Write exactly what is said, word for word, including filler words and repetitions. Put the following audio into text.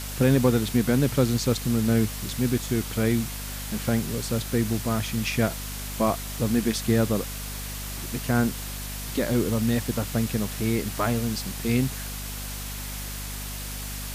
For anybody that's maybe in the prison system now, it's maybe too proud and think what's this Bible bashing shit, but they're maybe scared that they can't get out of their method of thinking of hate and violence and pain.